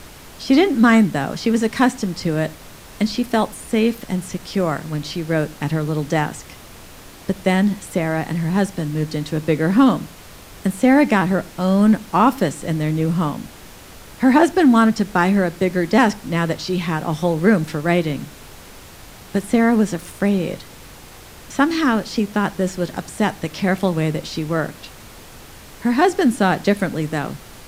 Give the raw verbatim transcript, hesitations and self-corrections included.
She didn't mind, though. She was accustomed to it, and she felt safe and secure when she wrote at her little desk. But then Sarah and her husband moved into a bigger home, and Sarah got her own office in their new home. Her husband wanted to buy her a bigger desk now that she had a whole room for writing. But Sarah was afraid. Somehow she thought this would upset the careful way that she worked. Her husband saw it differently, though.